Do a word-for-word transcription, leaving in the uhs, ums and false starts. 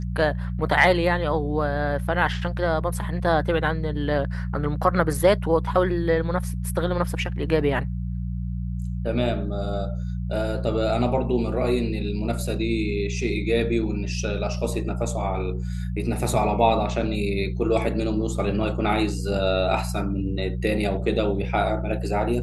متعالي يعني، او فانا عشان كده بنصح ان انت تبعد عن ال- عن المقارنه بالذات، وتحاول المنافسه تستغل المنافسه بشكل ايجابي يعني. تمام. آه، آه، طب انا برضو من رايي ان المنافسه دي شيء ايجابي، وان الش- الاشخاص يتنافسوا على يتنافسوا على بعض عشان ي- كل واحد منهم يوصل ان هو يكون عايز آه، احسن من التاني او كده، ويحقق مراكز عاليه.